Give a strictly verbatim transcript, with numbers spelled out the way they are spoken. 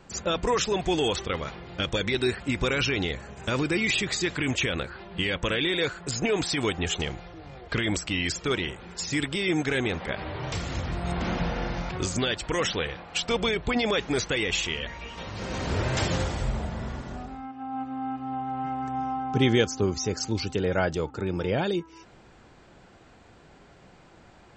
О прошлом полуострова, о победах и поражениях, о выдающихся крымчанах и о параллелях с днем сегодняшним. Крымские истории с Сергеем Громенко. Знать прошлое, чтобы понимать настоящее. Приветствую всех слушателей радио Крым Реалий.